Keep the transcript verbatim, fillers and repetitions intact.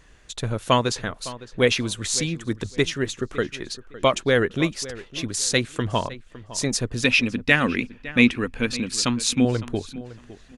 to her father's house, where she was received with the bitterest reproaches, but where at least she was safe from harm, since her possession of a dowry made her a person of some small importance.